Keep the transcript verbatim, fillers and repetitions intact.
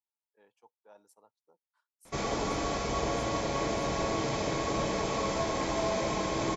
Eee, çok değerli sanatçılar. Sizin var mı sevdiğiniz?